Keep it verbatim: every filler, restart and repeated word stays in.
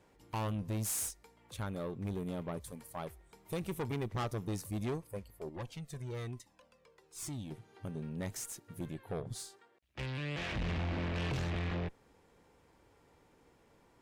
on this channel, Millionaire by twenty-five. Thank you for being a part of this video. Thank you for watching to the end. See you on the next video course.